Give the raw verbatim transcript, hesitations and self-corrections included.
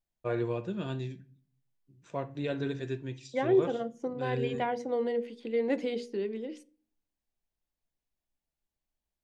galiba, değil mi? Hani farklı yerleri fethetmek Yani tabii istiyorlar. aslında Ee, lidersen onların fikirlerini de değiştirebilirsin.